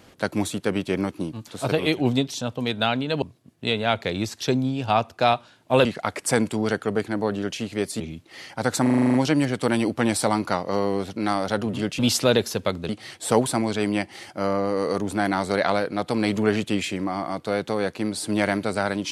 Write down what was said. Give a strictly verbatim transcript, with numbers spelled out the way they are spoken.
tak musíte být jednotní. To a to je i uvnitř na tom jednání, nebo je nějaké jiskření, hádka, ale akcentů, řekl bych, nebo dílčích věcí. A tak samozřejmě, že to není úplně selanka na řadu dílčích. Výsledek se pak drží. Jsou samozřejmě uh, různé názory, ale na tom nejdůležitějším, a, a to je to, jakým směrem ta zahraniční